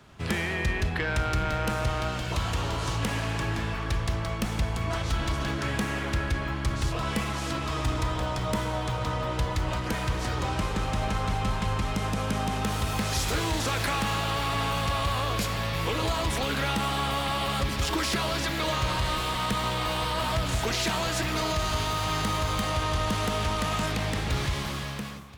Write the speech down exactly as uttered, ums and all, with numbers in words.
Сгущалась мгла.